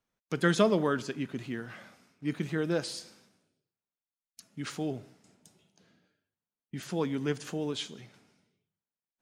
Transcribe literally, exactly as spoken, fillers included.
But there's other words that you could hear. You could hear this. You fool. You fool, you lived foolishly.